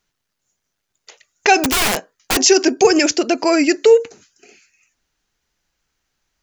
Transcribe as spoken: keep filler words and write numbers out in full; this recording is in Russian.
когда а че ты понял что такое youtube